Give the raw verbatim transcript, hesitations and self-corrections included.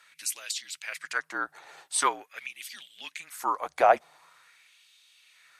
his last year as a pass protector. So, I mean, if you're looking for a guy